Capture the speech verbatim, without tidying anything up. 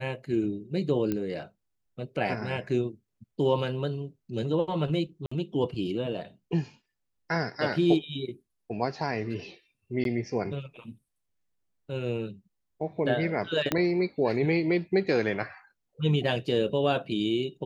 มากคือไม่โดนเลยอ่ะมันแปลอ่กมากคือาตัวมันมันเหมือนกับว่ามันไม่มันไม่กลัวผีด้วยแหละอ่าอ่าแต่พี่ผมผมว่าใช่พี่มีมีส่วนเออเออเพราะคนแต่ที่แบบก็เลยไม่ไม่กลัวนี่ไม่ไม่ไม่เจอเลยนะไม่มีทางเจอเพราะว่าผีป